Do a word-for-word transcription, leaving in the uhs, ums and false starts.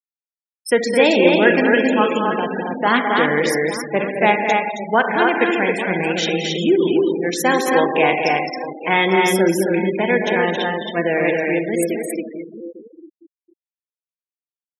So today we're going to be talking about the factors that affect what kind of a transformation you yourself will get, and so you can better judge whether it's realistic.